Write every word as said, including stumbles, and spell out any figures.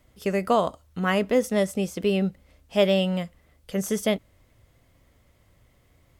particular goal. My business needs to be hitting consistent